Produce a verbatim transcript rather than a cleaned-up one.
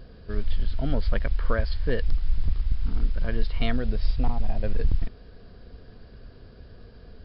which is almost like a press fit. Um, but I just hammered the snot out of it.